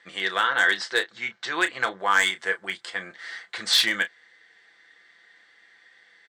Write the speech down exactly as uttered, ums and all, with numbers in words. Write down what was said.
here, Lana, is that you do it in a way that we can consume it.